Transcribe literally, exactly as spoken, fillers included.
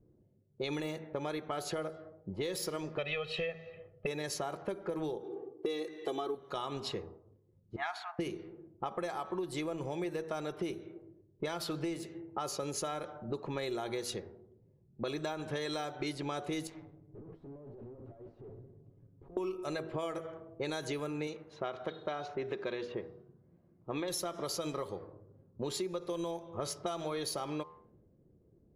એમણે તમારી પાછળ જે શ્રમ કર્યો છે તેને સાર્થક કરવો તે તમારું કામ છે. જ્યાં સુધી આપણે આપણું જીવન હોમી દેતા નથી ત્યાં સુધી જ આ સંસાર દુઃખમય લાગે છે. બલિદાન થયેલા બીજમાંથી જ ફૂલ અને ફળ એના જીવનની સાર્થકતા સિદ્ધ કરે છે. હંમેશા પ્રસન્ન રહો. મુસીબતોનો હસતા મોએ સામનો